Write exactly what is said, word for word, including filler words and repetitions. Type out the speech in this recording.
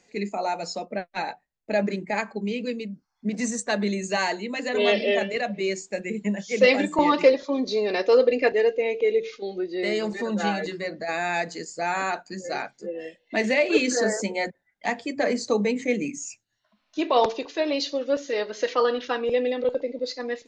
que ele falava só para para brincar comigo e me, me desestabilizar ali, mas era uma é, brincadeira é. besta dele. Sempre com ali. Aquele fundinho, né? Toda brincadeira tem aquele fundo de Tem um de fundinho de verdade, exato, exato. É. Mas é pois isso, é. assim, é, aqui tá, estou bem feliz. Que bom, fico feliz por você. Você falando em família me lembrou que eu tenho que buscar minha